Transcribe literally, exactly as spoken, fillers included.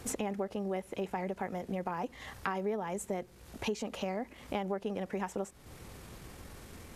and working with a fire department nearby, I realized that patient care and working in a pre-hospital